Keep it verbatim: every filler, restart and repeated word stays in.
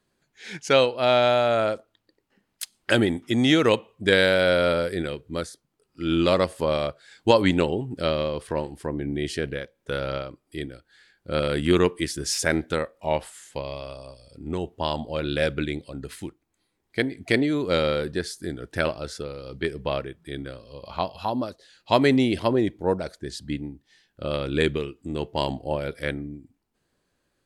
So, uh, I mean, in Europe, there, you know, must a lot of uh, what we know uh, from from Indonesia that uh, you know, uh, Europe is the center of uh, no palm oil labeling on the food. Can can you uh, just you know tell us a bit about it? You know, how how much, how many how many products there's been uh, labeled no palm oil, and